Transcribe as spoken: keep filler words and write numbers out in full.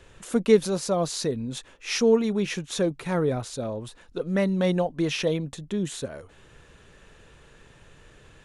forgives us our sins, surely we should so carry ourselves that men may not be ashamed to do so.